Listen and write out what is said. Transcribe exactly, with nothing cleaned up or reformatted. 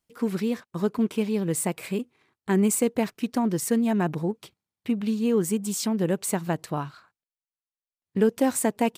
Découvrir « Reconquérir le sacré », un essai percutant de Sonia Mabrouk, publié aux éditions de l'Observatoire. L'auteur s'attaque